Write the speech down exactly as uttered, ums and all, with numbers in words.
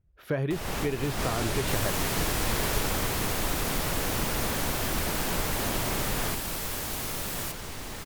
فہرست کرغیزستان کے شہر